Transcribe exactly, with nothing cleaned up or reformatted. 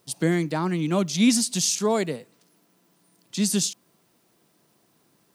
It's bearing down, and you know Jesus destroyed it. Jesus destroyed